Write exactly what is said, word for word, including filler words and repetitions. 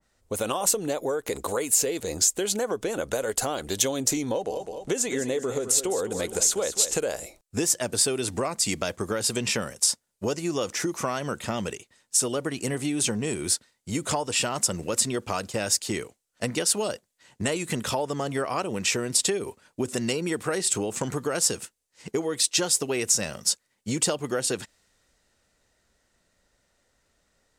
With an awesome network and great savings, there's never been a better time to join T-Mobile. Visit your neighborhood store to make the switch today. This episode is brought to you by Progressive Insurance. Whether you love true crime or comedy, celebrity interviews or news, you call the shots on what's in your podcast queue. And guess what? Now you can call them on your auto insurance too, with the Name Your Price tool from Progressive. It works just the way it sounds. You tell Progressive...